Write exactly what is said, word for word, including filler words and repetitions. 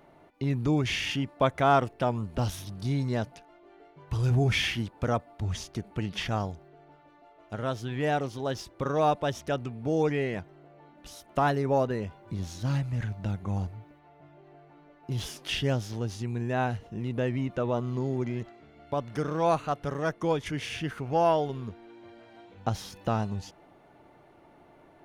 Идущий по картам да сгинет, плывущий пропустит причал. Разверзлась пропасть от бури, встали воды, и замер догон. Исчезла земля ледовитого Нури под грохот ракочущих волн. Останусь